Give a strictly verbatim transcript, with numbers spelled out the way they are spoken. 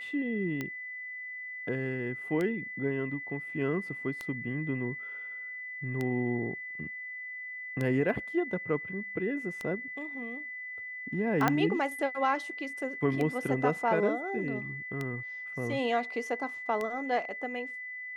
gente é, foi ganhando confiança, foi subindo no, no, na hierarquia da própria empresa, sabe? Uhum. E aí Amigo, ele mas eu acho que isso foi que você mostrando tá as caras falando, dele. Ah, fala. sim, eu acho que isso que você tá falando é, é também